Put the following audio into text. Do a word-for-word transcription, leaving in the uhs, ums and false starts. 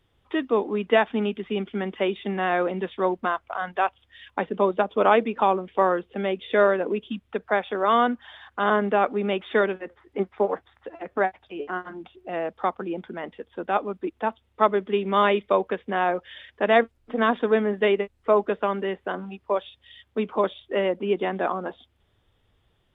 but we definitely need to see implementation now in this roadmap, and that's, I suppose that's what I'd be calling for, is to make sure that we keep the pressure on and that we make sure that it's enforced uh, correctly and uh, properly implemented. So that would be that's probably my focus now, that every International Women's Day they focus on this and we push we push uh, the agenda on it.